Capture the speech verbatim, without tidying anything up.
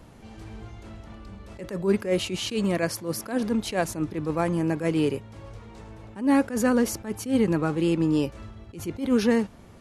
Это горькое ощущение росло с каждым часом пребывания на галере. Она оказалась потеряна во времени и теперь уже